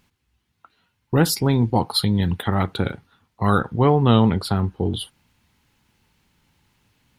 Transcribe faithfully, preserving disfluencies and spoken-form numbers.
Wrestling, boxing, and karate are well-known examples.